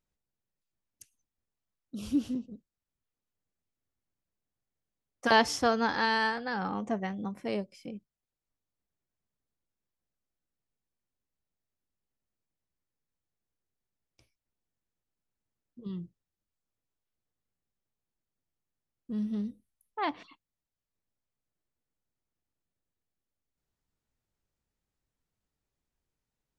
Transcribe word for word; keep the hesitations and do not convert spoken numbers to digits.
Tu achou na... Ah, não, tá vendo? Não foi eu que fiz. Hum. Uhum. É,